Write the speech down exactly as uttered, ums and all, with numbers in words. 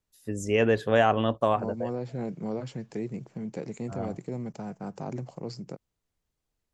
في الزيادة شوية على نطة ما هو واحدة، ما هو فاهم. ده عشان ما هو ده عشان التريننج، فاهم انت؟ لكن انت بعد اه. كده لما تع- تتعلم خلاص، انت